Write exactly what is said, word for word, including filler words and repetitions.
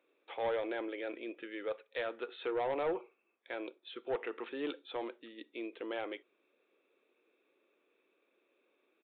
har jag nämligen intervjuat Ed Serrano, en supporterprofil som i Inter Miami